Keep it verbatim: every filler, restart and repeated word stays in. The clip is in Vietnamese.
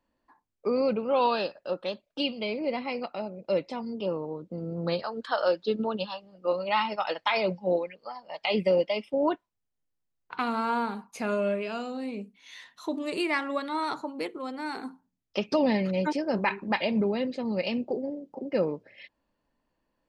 Ừ, đúng rồi, ở cái kim đấy người ta hay gọi ờ, ở trong kiểu ừ, mấy ông thợ chuyên môn thì hay người ta hay gọi là tay đồng hồ nữa, là tay giờ tay phút. À, trời ơi. Không nghĩ ra luôn á, không biết luôn á. Cái câu này ngày trước là bạn bạn em đố em xong rồi em cũng cũng kiểu